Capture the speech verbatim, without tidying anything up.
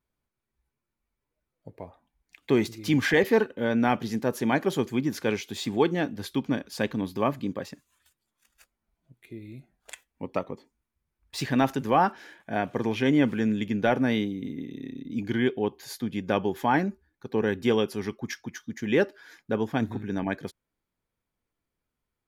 Опа. То есть и... Тим Шефер э, на презентации Microsoft выйдет и скажет, что сегодня доступна Psychonauts два в геймпассе. Окей. Вот так вот. Психонавты два, э, продолжение, блин, легендарной игры от студии Double Fine, которая делается уже кучу-кучу-кучу лет. Double Fine mm-hmm. куплена Microsoft.